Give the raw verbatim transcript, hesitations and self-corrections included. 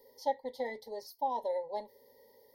secretary to his father when